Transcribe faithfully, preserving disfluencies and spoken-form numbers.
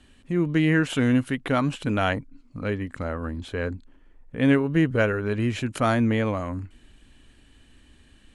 "He will be here soon if he comes tonight," Lady Clavering said, "and it will be better that he should find me alone."